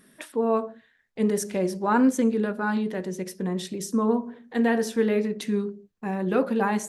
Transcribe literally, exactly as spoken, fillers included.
for, in this case, one singular value that is exponentially small, and that is related to uh, localized